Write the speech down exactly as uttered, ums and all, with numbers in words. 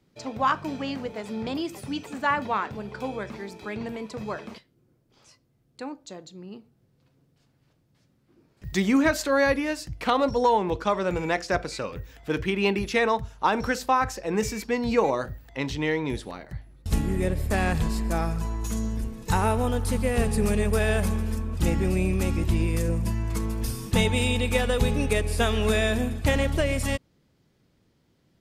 To walk away with as many sweets as I want when coworkers bring them into work. Don't judge me. Do you have story ideas? Comment below and we'll cover them in the next episode. For the P D and D channel, I'm Chris Fox, and this has been your Engineering Newswire. You get a fast car. I want a ticket to anywhere. Maybe we make a deal. Maybe together we can get somewhere. Any place.